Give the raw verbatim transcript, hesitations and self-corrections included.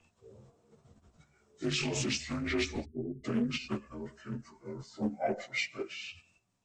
This was the strangest of all things that ever came to Earth from outer space.